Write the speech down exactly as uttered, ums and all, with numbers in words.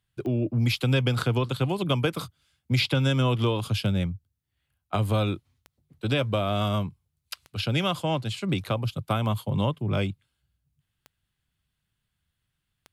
הוא, הוא משתנה בין חברות לחברות, הוא גם בטח משתנה מאוד לאורך השנים. אבל, אתה יודע, בשנים האחרונות, אני חושב שבעיקר בשנתיים האחרונות, אולי